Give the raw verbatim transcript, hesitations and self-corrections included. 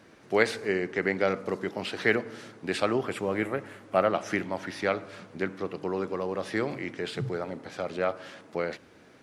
pues eh, que venga el propio consejero de Salud, Jesús Aguirre, para la firma oficial del protocolo de colaboración y que se puedan empezar ya, pues,